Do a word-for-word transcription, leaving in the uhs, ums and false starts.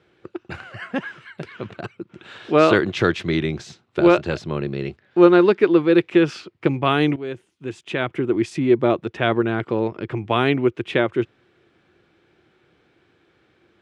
about well, certain church meetings, fast well, and testimony meeting. When I look at Leviticus combined with this chapter that we see about the tabernacle, uh, combined with the chapters